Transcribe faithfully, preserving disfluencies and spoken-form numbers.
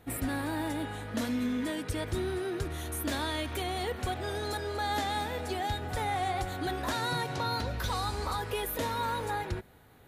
Snai mình nơi chất Snai kế bất mình mê dương tê mình ai bóng không ôi kia xa lạnh